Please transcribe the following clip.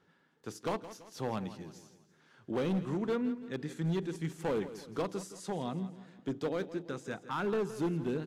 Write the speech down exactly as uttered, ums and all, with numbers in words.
dass Gott zornig ist. Wayne Grudem, er definiert es wie folgt: Gottes Zorn bedeutet, dass er alle Sünde